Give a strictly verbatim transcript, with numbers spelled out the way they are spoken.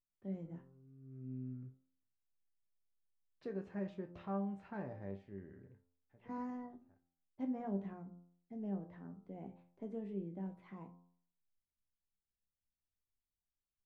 对的。嗯，这个菜是汤菜还是还是普通它菜？它没有汤，它没有汤，对，它就是一道菜。